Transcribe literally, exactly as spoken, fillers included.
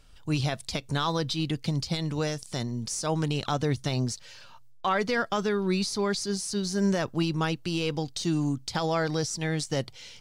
We have technology to contend with and so many other things. Are there other resources, Susan, that we might be able to tell our listeners that